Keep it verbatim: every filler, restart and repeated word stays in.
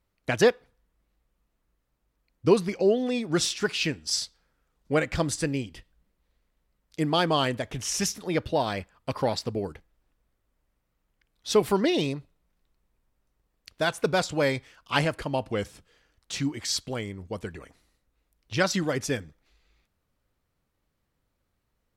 That's it. Those are the only restrictions when it comes to need, in my mind, that consistently apply across the board. So for me, that's the best way I have come up with to explain what they're doing. Jesse writes in,